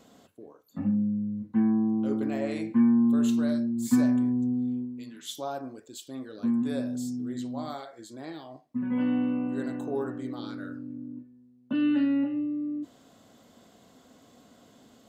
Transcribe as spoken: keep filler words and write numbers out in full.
fourth. Open A, first fret, second. And you're sliding with this finger like this. The reason why is now you're in a chord of B minor.